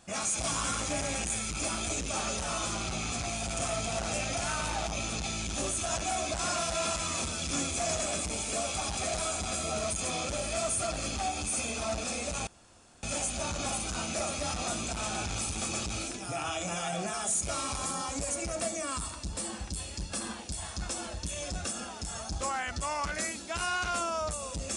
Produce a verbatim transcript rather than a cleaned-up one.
Gaya en las calles, diga Peña. Todo en Molingao.